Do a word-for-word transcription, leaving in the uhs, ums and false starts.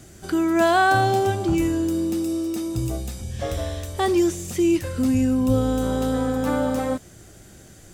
around you, and you'll see who you are.